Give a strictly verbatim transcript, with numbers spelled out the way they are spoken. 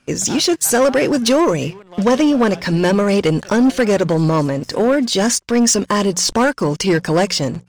You should celebrate with jewelry. Whether you want to commemorate an unforgettable moment or just bring some added sparkle to your collection,